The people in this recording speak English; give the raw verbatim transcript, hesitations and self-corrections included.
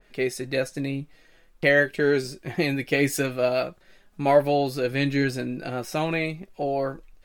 case of Destiny characters in the case of uh, Marvel's Avengers and uh, Sony, or